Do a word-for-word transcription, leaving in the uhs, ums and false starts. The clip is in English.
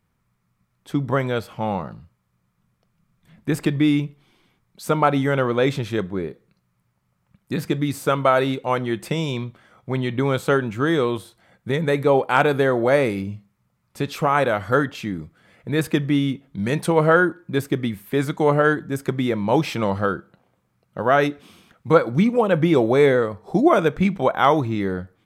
to bring us harm. This could be somebody you're in a relationship with. This could be somebody on your team when you're doing certain drills, then they go out of their way to try to hurt you. And this could be mental hurt. This could be physical hurt. This could be emotional hurt. All right. But we want to be aware, who are the people out here